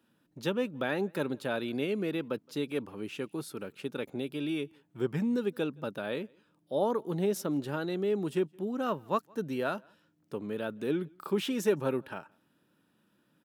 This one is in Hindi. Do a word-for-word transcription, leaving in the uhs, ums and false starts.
जब एक बैंक कर्मचारी ने मेरे बच्चे के भविष्य को सुरक्षित रखने के लिए विभिन्न विकल्प बताए और उन्हें समझाने में मुझे पूरा वक्त दिया तो मेरा दिल खुशी से भर उठा।